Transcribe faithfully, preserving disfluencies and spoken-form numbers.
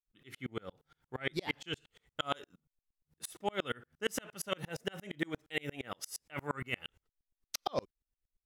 if you will, right? Yeah. It's just, uh, spoiler, this episode has nothing to do with anything else ever again. Oh,